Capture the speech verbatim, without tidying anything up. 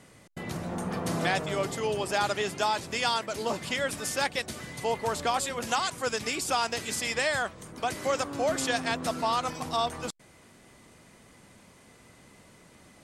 Matthew O'Toole was out of his Dodge Neon, but look, here's the second full course caution. It was not for the Nissan that you see there, but for the Porsche at the bottom of the